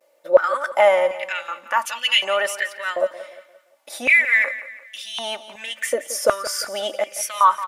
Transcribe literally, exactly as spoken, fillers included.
well, and um, that's something I noticed as well. Here, he makes it so sweet and soft